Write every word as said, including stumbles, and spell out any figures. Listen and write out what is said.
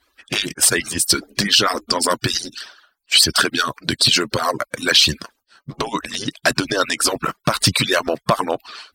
Et ça existe déjà dans un pays, tu sais très bien de qui je parle, la Chine. Broly a donné un exemple particulièrement parlant